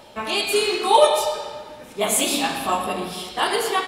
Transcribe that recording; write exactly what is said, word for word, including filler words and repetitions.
Geht's Ihnen gut? Ja sicher, fauche ich. Dann ist ja